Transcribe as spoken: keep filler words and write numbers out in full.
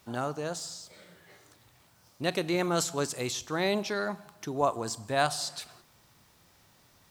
know this? Nicodemus was a stranger to what was best